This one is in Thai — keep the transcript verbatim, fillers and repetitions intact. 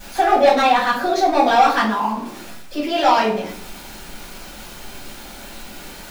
สรุปยังไงอะคะครึ่งชั่วโมงแล้วอะค่ะน้องที่พี่รออยู่เนี่ย